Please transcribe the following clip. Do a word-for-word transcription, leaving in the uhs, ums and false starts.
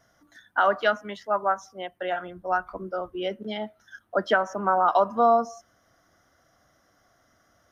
A odtiaľ som išla vlastne priamym vlakom do Viedne. Odtiaľ som mala odvoz.